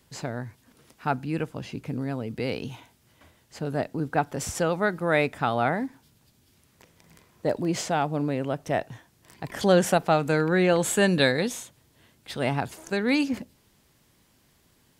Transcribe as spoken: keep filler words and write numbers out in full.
her how beautiful she can really be. So that we've got the silver gray color that we saw when we looked at a close-up of the real cinders. Actually, I have three